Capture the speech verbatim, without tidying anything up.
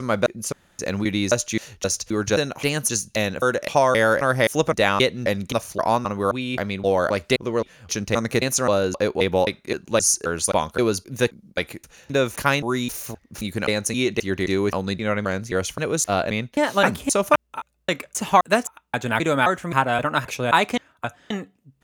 my best and we just just we were just in dances and heard hard air in our hair flipping down getting and getting the floor on and we were we I mean or like the were on the kid dancer was it was able like it like there's like bonker. It was the like kind of kind of you can dance and eat your do with only you know what I mean friends your friend it was uh I mean yeah like I so fun like it's hard that's imagine I can do a hard from how to I don't know actually I can uh,